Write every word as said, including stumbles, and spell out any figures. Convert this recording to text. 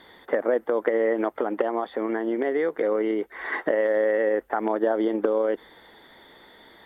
este reto que nos planteamos hace un año y medio, que hoy eh, estamos ya viendo